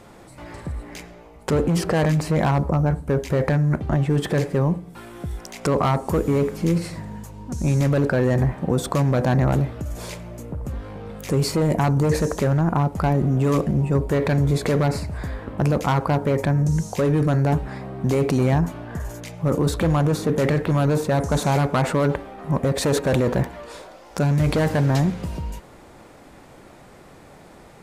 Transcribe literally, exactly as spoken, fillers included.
तो इस कारण से आप अगर पैटर्न यूज करते हो तो आपको एक चीज़ इनेबल कर देना है, उसको हम बताने वाले। तो इससे आप देख सकते हो ना, आपका जो जो पैटर्न जिसके पास मतलब आपका पैटर्न कोई भी बंदा देख लिया और उसके मदद से पैटर्न की मदद से आपका सारा पासवर्ड एक्सेस कर लेता है। तो हमें क्या करना है,